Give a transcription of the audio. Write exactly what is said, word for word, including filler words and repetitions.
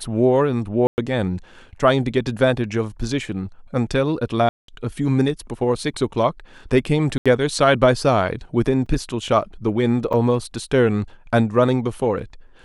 war and war again, trying to get advantage of position, until at last, a few minutes before six o'clock, they came together side by side, within pistol shot, the wind almost astern, and running before it.